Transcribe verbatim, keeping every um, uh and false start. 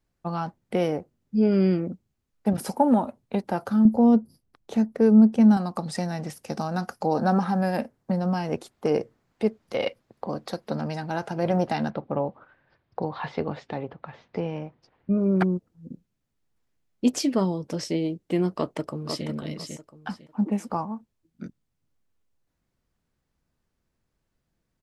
のがあって、うん。でもそこも言ったら観光客向けなのかもしれないですけど、なんかこう生ハム目の前で切って、ピュッてこうちょっと飲みながら食べるみたいなところをこうはしごしたりとかして、うん。市場は私行ってなかったかもしれないです。あ、本当ですか？